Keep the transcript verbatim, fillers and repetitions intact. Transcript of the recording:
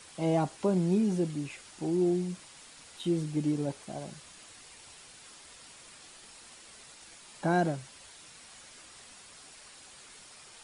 É a Panisa, bicho. Putz grila, cara. Cara.